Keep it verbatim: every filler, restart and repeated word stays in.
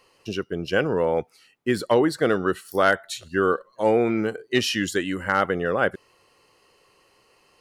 relationship in general is always going to reflect your own issues that you have in your life.